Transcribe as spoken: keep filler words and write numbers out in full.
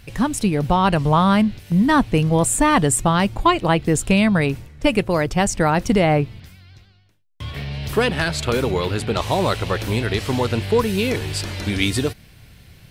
When it comes to your bottom line, nothing will satisfy quite like this Camry. Take it for a test drive today. Fred Haas Toyota World has been a hallmark of our community for more than forty years. We're easy to